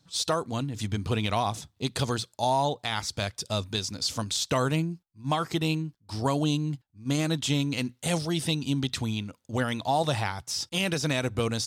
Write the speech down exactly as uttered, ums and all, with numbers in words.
start one if you've been putting it off. It covers all aspects of business, from starting, marketing, growing, managing, and everything in between, wearing all the hats. And as an added bonus,